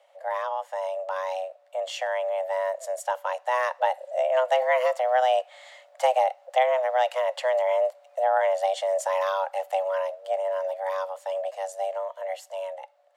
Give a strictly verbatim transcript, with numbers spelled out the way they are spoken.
gravel thing by insuring events and stuff like that. But, you know, they're going to have to really take a, they're going to have to really kind of turn their in, their organization inside out if they want to get in on the gravel thing, because they don't understand it.